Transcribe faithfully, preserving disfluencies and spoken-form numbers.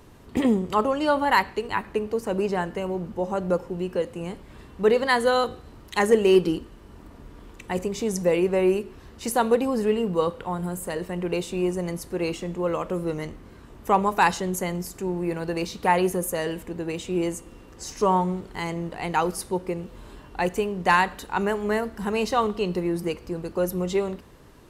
Not only of her acting, acting तो सभी जानते हैं वो बहुत बखूबी करती हैं, but even as a as a lady I think she is very very she is somebody who is really worked on her self and today she is an inspiration to a lot of women, from her fashion sense to, you know, the way she carries herself to the way she is strong and and outspoken. I think that मैं मैं हमेशा उनकी interviews देखती हूँ because मुझे उन